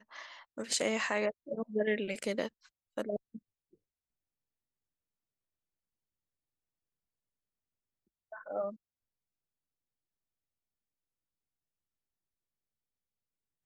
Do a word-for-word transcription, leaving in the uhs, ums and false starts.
مفيش اي حاجة غير اللي كده. فلا. اه.